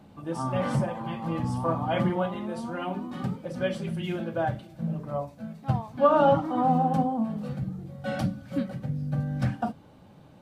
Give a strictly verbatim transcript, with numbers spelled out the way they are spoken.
This next segment is for everyone in this room, especially for you in the back, little girl. Whoa.